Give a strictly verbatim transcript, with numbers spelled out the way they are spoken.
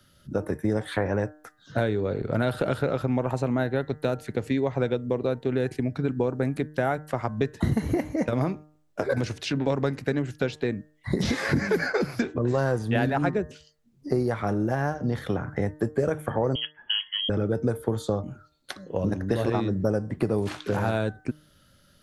ده تديلك خيالات. ايوه ايوه، انا اخر اخر اخر مره حصل معايا كده، كنت قاعد في كافيه، واحده جت برضه قالت لي قالت لي ممكن الباور بانك بتاعك، فحبيتها. تمام. ما شفتش الباور بانك تاني، ما شفتهاش تاني. والله يا زميلي يعني حاجه هي حلها نخلع. هي تترك في حوار ده لو جات لك فرصه انك تخلع من البلد دي كده وت... هت...